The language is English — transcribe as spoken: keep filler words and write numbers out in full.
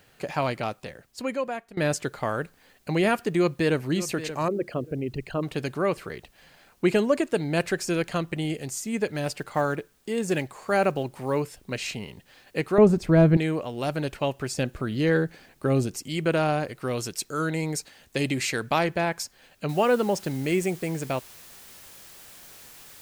how I got there. So we go back to MasterCard, and we have to do a bit of research bit of on the company to come to the growth rate. We can look at the metrics of the company and see that MasterCard is an incredible growth machine. It grows its revenue eleven to twelve percent per year, grows its EBITDA, it grows its earnings, they do share buybacks, and one of the most amazing things about